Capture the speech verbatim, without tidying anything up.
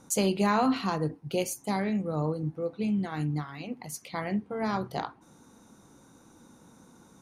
Sagal had a guest starring role in "Brooklyn Nine-Nine" as Karen Peralta.